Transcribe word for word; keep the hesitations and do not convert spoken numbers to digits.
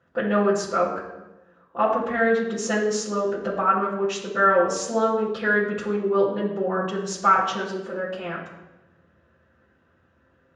But no one spoke. While preparing to descend the slope at the bottom of which the barrel was slung and carried between Wilton and Bourne to the spot chosen for their camp.